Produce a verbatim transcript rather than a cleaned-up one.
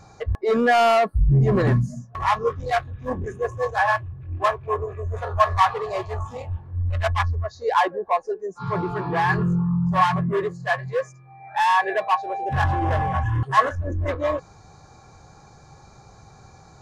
in a few minutes. I'm looking at two businesses. I have one clothing business and one marketing agency. In Pashapashi, I do consultancy for different brands. So I'm a creative strategist, and in Pashapashi, the fashion designing. Honestly speaking,